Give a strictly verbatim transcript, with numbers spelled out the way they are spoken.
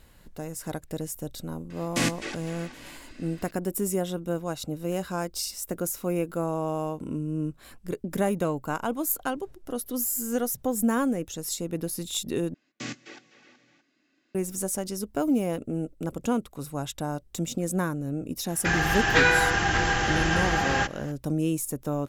To jest charakterystyczna, bo y, taka decyzja, żeby właśnie wyjechać z tego swojego y, gr- grajdołka, albo, z, albo po prostu z rozpoznanej przez siebie dosyć... Y, jest w zasadzie zupełnie, na początku zwłaszcza, czymś nieznanym i trzeba sobie wykryć na nowo to miejsce, to,